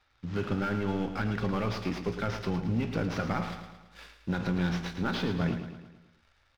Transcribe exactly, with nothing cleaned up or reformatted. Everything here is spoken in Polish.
w wykonaniu Ani Komorowskiej z podcastu Nie plać zabaw. Natomiast naszej bajki